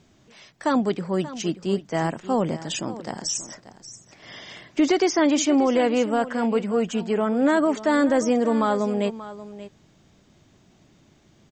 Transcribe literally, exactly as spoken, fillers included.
کمبودهای جدی در فعالیتشان بوده است. جزئیات سنجش مالیوی و کمبودهای جدی را نگفتند، از این رو معلوم نیست.